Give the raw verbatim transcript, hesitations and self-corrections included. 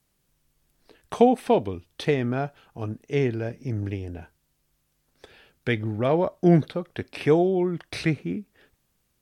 Có phobal téma an éile im léana. Beg rawa úntach de ceol cluichí